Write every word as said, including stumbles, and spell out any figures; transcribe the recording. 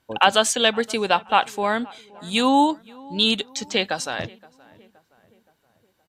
as a celebrity with a platform, you need to take a side.